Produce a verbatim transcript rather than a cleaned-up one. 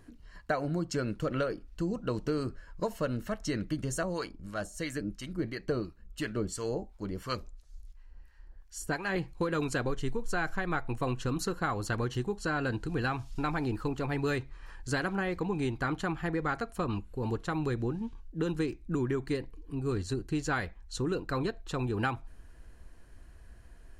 tạo môi trường thuận lợi, thu hút đầu tư, góp phần phát triển kinh tế xã hội và xây dựng chính quyền điện tử, chuyển đổi số của địa phương. Sáng nay, Hội đồng Giải báo chí quốc gia khai mạc vòng chấm sơ khảo Giải báo chí quốc gia lần thứ mười lăm năm hai nghìn không trăm hai mươi. Giải năm nay có một nghìn tám trăm hai mươi ba tác phẩm của một trăm mười bốn đơn vị đủ điều kiện gửi dự thi giải, số lượng cao nhất trong nhiều năm.